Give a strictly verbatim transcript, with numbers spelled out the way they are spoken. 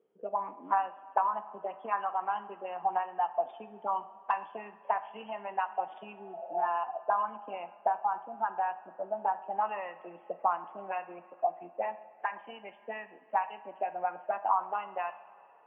از زمان کودکی علاقه‌مند به هنر نقاشی بودم. همیشه تفریحم نقاشی بود و زمانی که در پانتون هم درس می‌خوندم در کنار دروس پانتون و دروس کامپیوتر همیشه رشته تغییر می‌کردم و به صورت آنلاین درس